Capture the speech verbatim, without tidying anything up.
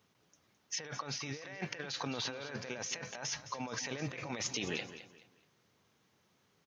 Se lo considera entre los conocedores de las setas como excelente comestible.